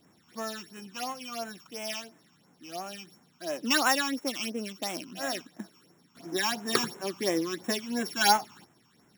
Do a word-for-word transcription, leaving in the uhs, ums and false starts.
person. Don't you understand? You understand? Hey. No, I don't understand anything you're saying. Hey, grab this. Okay, we're taking this out.